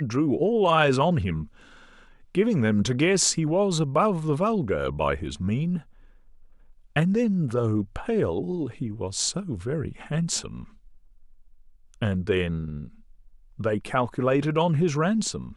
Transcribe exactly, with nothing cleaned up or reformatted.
drew all eyes on him, giving them to guess he was above the vulgar by his mien. And then, though pale, he was so very handsome. And then they calculated on his ransom.